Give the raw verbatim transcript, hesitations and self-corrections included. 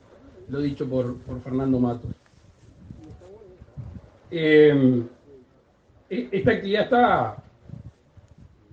lo dicho por, por Fernando Matos. Eh, esta actividad está